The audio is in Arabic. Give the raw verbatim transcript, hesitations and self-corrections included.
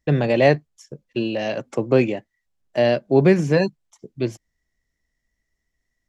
المجالات ال الطبية، آآ وبالذات بالذ